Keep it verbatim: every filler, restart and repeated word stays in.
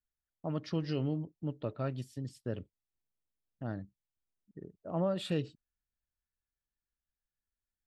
Ama çocuğumu mutlaka gitsin isterim. Yani e, ama şey